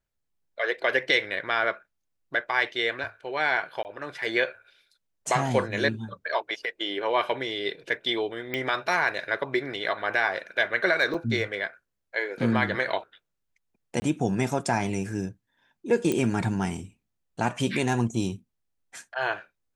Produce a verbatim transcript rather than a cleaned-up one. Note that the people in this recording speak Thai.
ก่อนจะก่อนจะเก่งเนี่ยมาแบบปลายปลายเกมแล้วเพราะว่าของมันต้องใช้เยอะบาใช่งคนเนี่ยเล่นเยอะมากไม่ออก บี เค บี เพราะว่าเขามีสกิลมีมีมันต้าเนี่ยแล้วก็บิงหนีออกมาได้แต่มันก็แล้วแต่รูปอืมเกมเองอะเออส่วนอืม มากจะไม่ออกแต่ที่ผมไม่เข้าใจเลยคือเลือก เอ เอ็ม มาทำไมลัดพลิกด้วยนะบางทีอ่า